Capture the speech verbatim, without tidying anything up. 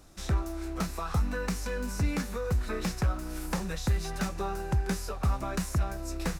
Beim Verhandeln sind sie wirklich tough. Um der Schicht aber bis zur Arbeitszeit. Sie